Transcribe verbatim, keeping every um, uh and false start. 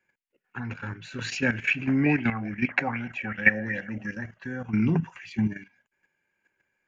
Un drame social filmé dans le décor naturel et avec des acteurs non professionnels.